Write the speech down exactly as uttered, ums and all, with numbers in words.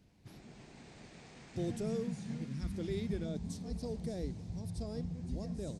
Bordeaux have the lead in a tight old game. Half time, one nil.